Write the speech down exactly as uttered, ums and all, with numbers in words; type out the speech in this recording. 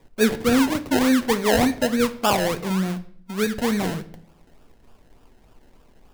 A stranger carrying the warmth of your fire in the winter night.